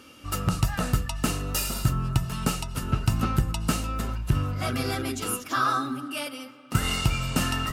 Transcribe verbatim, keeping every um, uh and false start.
Let me, let me just come and get it.